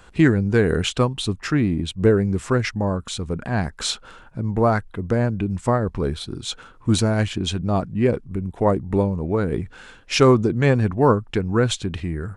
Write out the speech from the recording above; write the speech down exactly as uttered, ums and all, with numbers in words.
Here and there stumps of trees bearing the fresh marks of an axe, and black abandoned fireplaces, whose ashes had not yet been quite blown away, showed that men had worked and rested here